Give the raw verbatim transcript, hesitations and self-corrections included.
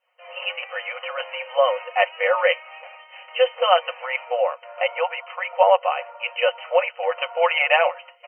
Easy for you to receive loans at fair rates. Just fill out the brief form, and you'll be pre-qualified in just twenty-four to forty-eight hours.